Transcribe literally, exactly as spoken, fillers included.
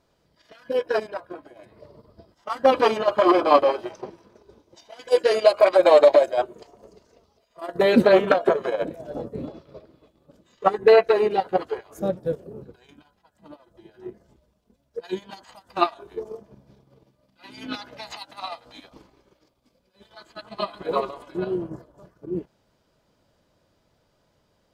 साढ़े ढाई लाख रुपए साढ़े ढाई लाख रुपए दो दो जी साढ़े ढाई लाख रुपए दो दो भाईजान साढ़े ढाई लाख रुपए साढ़े ढाई लाख रुपए साढ़े ढाई लाख साठ हजार ढाई लाख के साठ हजार दिया ढाई लाख साठ हजार